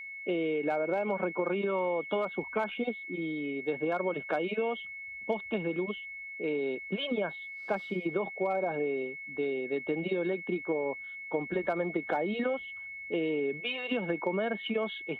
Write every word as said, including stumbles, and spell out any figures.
Eh, la verdad hemos recorrido todas sus calles y desde árboles caídos, postes de luz, eh, líneas, casi dos cuadras de, de, de tendido eléctrico completamente caídos, eh, vidrios de comercios